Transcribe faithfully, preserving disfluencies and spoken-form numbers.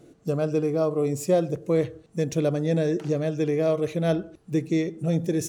llamé al delegado provincial, después dentro de la mañana llamé al delegado regional, de que nos interesa